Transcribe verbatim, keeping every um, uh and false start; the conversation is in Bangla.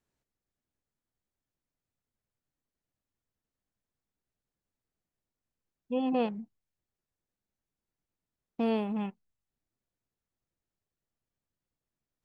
হুম হুম হুম হুম